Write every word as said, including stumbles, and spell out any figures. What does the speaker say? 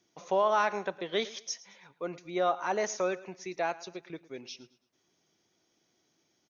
hervorragender Bericht, und wir alle sollten Sie dazu beglückwünschen.